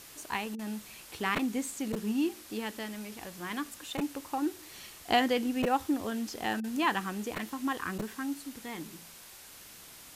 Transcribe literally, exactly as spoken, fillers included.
eigenen kleinen Distillerie. Die hat er nämlich als Weihnachtsgeschenk bekommen, äh, der liebe Jochen. Und ähm, ja, da haben sie einfach mal angefangen zu brennen.